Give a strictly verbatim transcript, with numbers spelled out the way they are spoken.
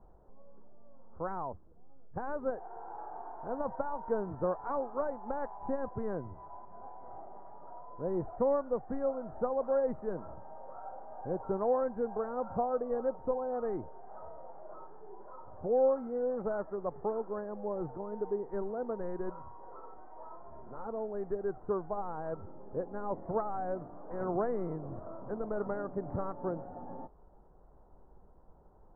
Krause has it, and the Falcons are outright M A C champions. They storm the field in celebration. It's an orange and brown party in Ypsilanti. Four years after the program was going to be eliminated, not only did it survive, it now thrives and reigns in the Mid-American Conference.